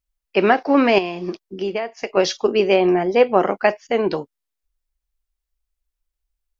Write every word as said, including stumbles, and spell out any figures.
Emakumeen gidatzeko eskubideen alde borrokatzen du.